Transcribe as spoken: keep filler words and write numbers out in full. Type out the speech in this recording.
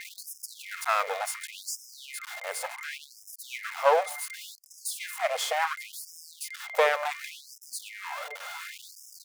time to listen to this. And so, host, you had a share with family,